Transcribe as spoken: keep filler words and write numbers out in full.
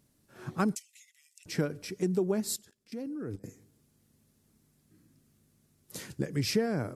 I'm talking about the church in the West generally. Let me share